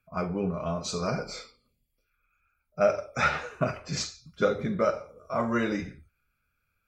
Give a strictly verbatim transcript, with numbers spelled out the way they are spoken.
I will not answer that. Uh, I'm just joking, but I really,